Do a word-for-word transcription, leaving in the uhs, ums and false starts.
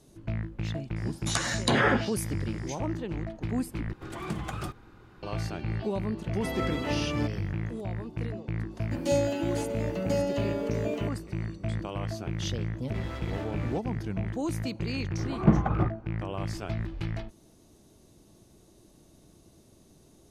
Šeit. Pusti priču. U ovom trenutku. Pusti. Glasanje. U ovom trenutku. Pusti priču. U ovom trenutku. Pusti. Pusti priču. Pusti priču. Talasanje. Šetnja. U ovom, u ovom trenutku. Pusti priču. Talasanje.